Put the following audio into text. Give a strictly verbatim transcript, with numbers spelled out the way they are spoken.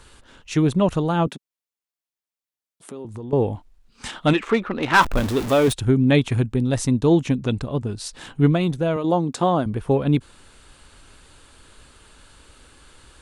She was not allowed to fulfill the law, and it frequently happened that those to whom nature had been less indulgent than to others remained there a long time before any